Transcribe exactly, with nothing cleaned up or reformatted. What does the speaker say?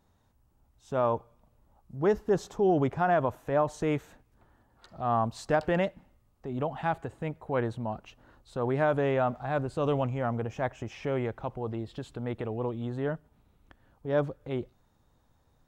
So with this tool, we kind of have a fail-safe um, step in it that you don't have to think quite as much. So we have a, um, I have this other one here. I'm going to actually show you a couple of these just to make it a little easier. We have a